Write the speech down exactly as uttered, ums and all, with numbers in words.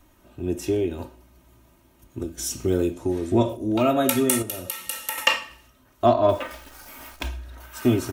material. Looks really cool as well. What, what am I doing with the... Uh-oh. It's gonna be some